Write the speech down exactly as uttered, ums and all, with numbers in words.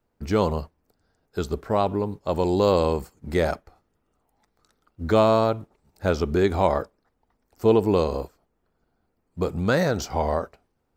Jonah is the problem of a love gap. God has a big heart, full of love, but man's heart